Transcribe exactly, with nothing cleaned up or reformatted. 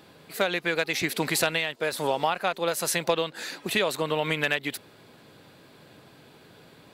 Fellépőket is hívtunk, hiszen néhány perc múlva a Márkától lesz a színpadon, úgyhogy azt gondolom minden együtt